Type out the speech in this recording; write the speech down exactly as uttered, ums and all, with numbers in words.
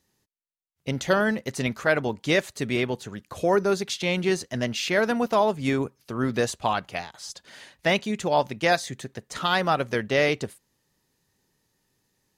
In turn, it's an incredible gift to be able to record those exchanges and then share them with all of you through this podcast. Thank you to all of the guests who took the time out of their day to